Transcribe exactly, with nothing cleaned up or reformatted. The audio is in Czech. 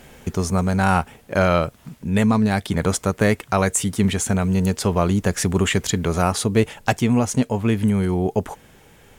To znamená, nemám nějaký nedostatek, ale cítím, že se na mě něco valí, tak si budu šetřit do zásoby a tím vlastně ovlivňuju obchod.